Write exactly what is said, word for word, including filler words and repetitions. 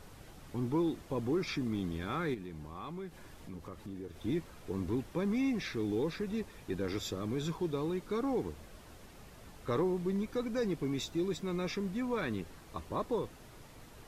Он был побольше меня или мамы, но, как ни верти, он был поменьше лошади и даже самой захудалой коровы. Корова бы никогда не поместилась на нашем диване, а папа